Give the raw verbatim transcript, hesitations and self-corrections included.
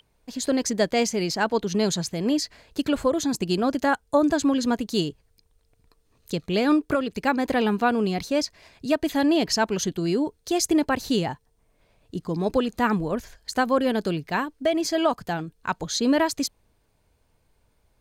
Τουλάχιστον εξήντα τέσσερις από τους νέους ασθενείς κυκλοφορούσαν στην κοινότητα όντας μολυσματικοί. Και πλέον προληπτικά μέτρα λαμβάνουν οι αρχές για πιθανή εξάπλωση του ιού και στην επαρχία. Η κομμόπολη Tamworth, στα βορειοανατολικά, μπαίνει σε lockdown από σήμερα στις